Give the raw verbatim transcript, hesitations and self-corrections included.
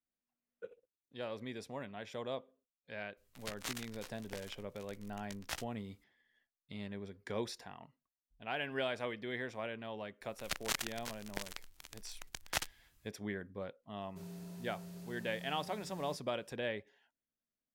Yeah, it was me this morning. I showed up at where our team meetings at ten today. I showed up at like nine twenty, and it was a ghost town. And I didn't realize how we do it here, so I didn't know like cuts at four p.m. I didn't know like it's it's weird, but um, yeah, weird day. And I was talking to someone else about it today.